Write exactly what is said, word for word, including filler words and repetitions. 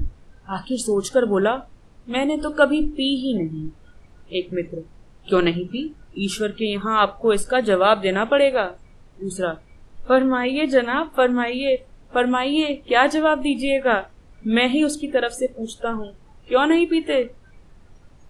आखिर सोचकर बोला, मैंने तो कभी पी ही नहीं। एक मित्र, क्यों नहीं पी? ईश्वर के यहाँ आपको इसका जवाब देना पड़ेगा। दूसरा, फरमाइए जनाब, फरमाइए फरमाइए, क्या जवाब दीजिएगा? मैं ही उसकी तरफ से पूछता हूँ, क्यों नहीं पीते?